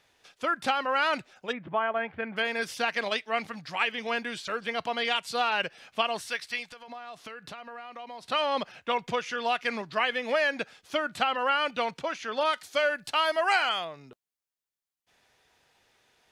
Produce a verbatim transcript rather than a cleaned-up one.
Third time around, leads by a length. In Vain is second. Late run from Driving Wind, who's surging up on the outside. Final sixteenth of a mile. Third time around, almost home. Don't Push Your Luck and Driving Wind. Third time around, Don't Push Your Luck. Third time around.